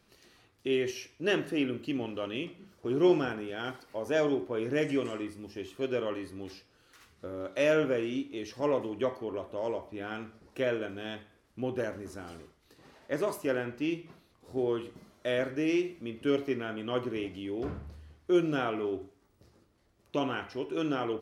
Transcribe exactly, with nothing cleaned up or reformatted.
És nem félünk kimondani, hogy Romániát az európai regionalizmus és föderalizmus elvei és haladó gyakorlata alapján kellene modernizálni. Ez azt jelenti, hogy Erdély, mint történelmi nagyrégió, önálló tanácsot, önálló